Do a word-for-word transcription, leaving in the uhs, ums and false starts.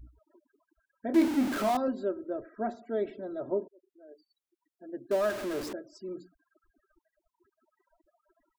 Maybe because of the frustration and the hopelessness and the darkness that seems